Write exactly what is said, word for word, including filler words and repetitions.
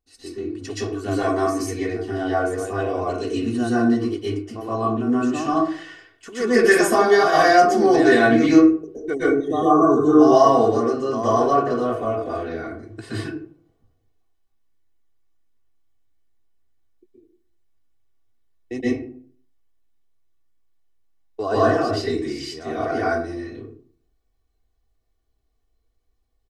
İşte birçok çok düzenlenmesi gereken yer vesaire vardı. Evi düzenledik, ettik falan bilmem şu an. Çok, çok enteresan bir hayatım oldu yani. Bir yıl wow, arada dağlar kadar fark var yani. Benim bayağı şey değişti ya yani.